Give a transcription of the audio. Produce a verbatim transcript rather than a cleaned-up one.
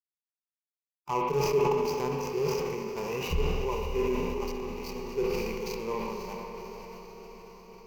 Altres circumstàncies que impedeixin o alterin les condicions d'adjudicació del contracte.